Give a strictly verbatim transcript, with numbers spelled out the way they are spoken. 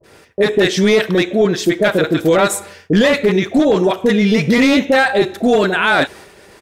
التشويق ما يكونش في كثرة الفرص، لكن يكون وقت اللي الجرينتا تكون عالية.